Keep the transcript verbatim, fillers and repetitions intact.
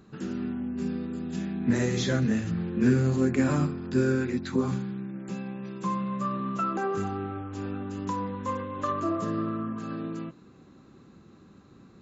mais jamais ne regarde-les toi.